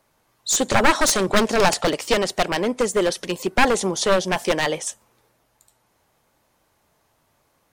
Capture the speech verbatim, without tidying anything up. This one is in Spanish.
Su trabajo se encuentra en las colecciones permanentes de los principales museos nacionales.